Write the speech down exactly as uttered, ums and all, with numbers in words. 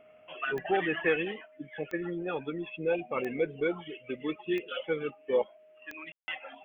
Au cours des séries, ils sont éliminés en demi-finale par les Mudbugs de Bossier-Shreveport.